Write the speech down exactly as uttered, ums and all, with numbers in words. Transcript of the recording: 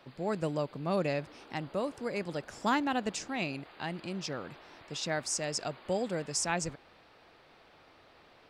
aboard the locomotive, and both were able to climb out of the train uninjured. The sheriff says a boulder the size of